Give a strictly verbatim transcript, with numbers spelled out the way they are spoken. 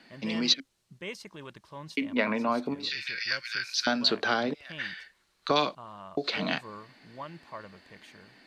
อันนี้ไม่ใช่อย่างน้อยๆก็ไม่ใช่สั้นสุดท้ายก็คู่แข่งอ่ะ